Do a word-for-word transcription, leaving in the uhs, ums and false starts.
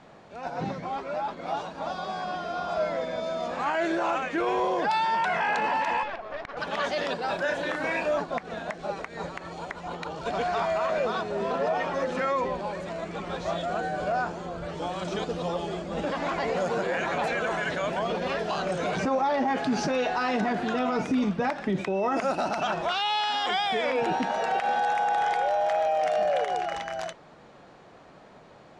I love you! So I have to say I have never seen that before. Okay.